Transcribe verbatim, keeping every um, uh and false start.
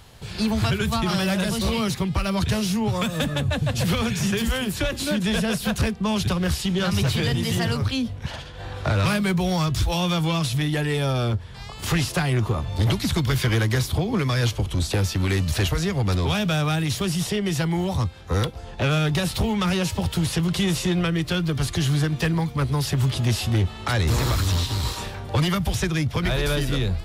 Ils vont pas le pouvoir. Euh, la gastro, je compte pas l'avoir quinze jours. Hein. Je, je suis déjà sous traitement, je te remercie bien. Non, mais tu donnes des saloperies. Alors. Ouais, mais bon, pff, on va voir, je vais y aller euh, freestyle, quoi. Et donc, qu'est-ce que vous préférez, la gastro ou le mariage pour tous? Tiens, si vous voulez, faites choisir, Romano. Ouais, bah, bah allez, choisissez, mes amours. Hein euh, gastro ou mariage pour tous? C'est vous qui décidez de ma méthode, parce que je vous aime tellement que maintenant, c'est vous qui décidez. Allez, c'est parti. On y va pour Cédric, premier coup de fil. Allez, vas-y.